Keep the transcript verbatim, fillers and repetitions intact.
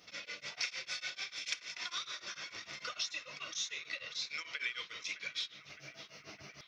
Castigo con chicas. No peleo con chicas.